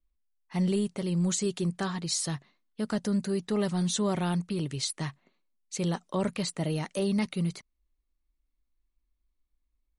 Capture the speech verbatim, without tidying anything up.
Hän liiteli musiikin tahdissa, joka tuntui tulevan suoraan pilvistä, sillä orkesteria ei näkynyt.